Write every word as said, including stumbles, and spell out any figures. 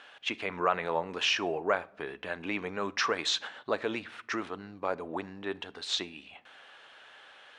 She came running along the shore, rapid and leaving no trace, like a leaf driven by the wind into the sea.